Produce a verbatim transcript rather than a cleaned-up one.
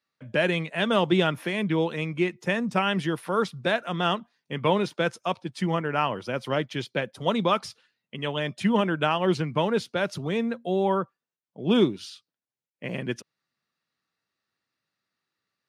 betting M L B on FanDuel and get ten times your first bet amount in bonus bets up to two hundred dollars. That's right. Just bet twenty bucks and you'll land two hundred dollars in bonus bets, win or lose. And it's